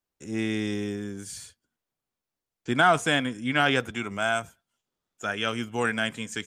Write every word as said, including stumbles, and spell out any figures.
is see now it's saying you know how you have to do the math. It's like yo, he was born in nineteen sixty.